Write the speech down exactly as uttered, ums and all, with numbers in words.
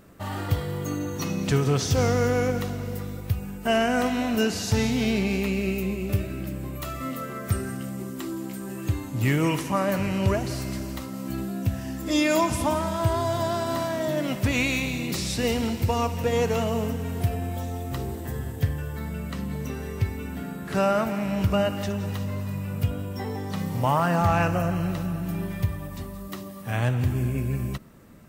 to the surf and the sea. You'll find rest, you'll find peace in Barbados. Come back to my island and me.